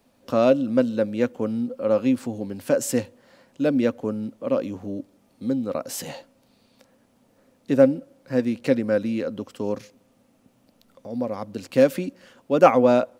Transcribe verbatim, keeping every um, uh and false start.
قال: من لم يكن رغيفه من فأسه لم يكن رأيه من رأسه. إذن هذه كلمة للدكتور عمر عبد الكافي ودعوة